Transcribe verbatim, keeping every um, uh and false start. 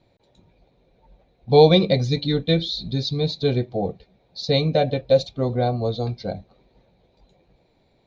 Boeing executives dismissed the report, saying that the test program was on track.